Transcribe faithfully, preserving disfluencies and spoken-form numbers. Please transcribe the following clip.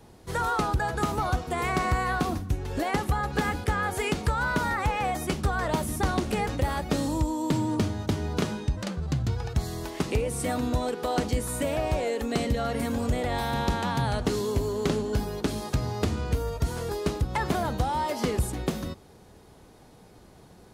Dona do motel, leva pra casa e cola esse coração quebrado. Esse amor pode ser melhor remunerado. É Bruna Borges.